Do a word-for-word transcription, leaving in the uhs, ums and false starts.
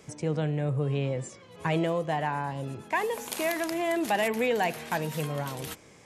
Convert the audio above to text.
Still don't know who he is. I know that I'm kind of scared of him, but I really like having him around.